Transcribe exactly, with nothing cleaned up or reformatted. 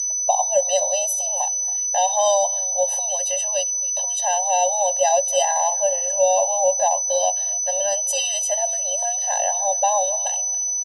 保或者没有微信嘛，然后我父母就是会通常哈问我表姐啊，或者是说问我表哥能不能借一些他们的银行卡，然后帮我们买